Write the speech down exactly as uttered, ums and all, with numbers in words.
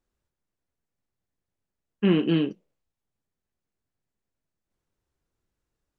うんうん。